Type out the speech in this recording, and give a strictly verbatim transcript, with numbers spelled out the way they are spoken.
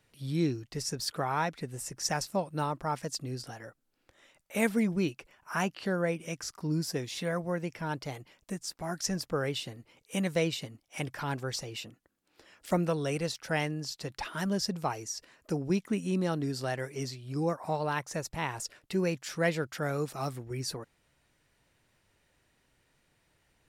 you to subscribe to the Successful Nonprofits newsletter. Every week, I curate exclusive, share-worthy content that sparks inspiration, innovation, and conversation. From the latest trends to timeless advice, the weekly email newsletter is your all-access pass to a treasure trove of resources.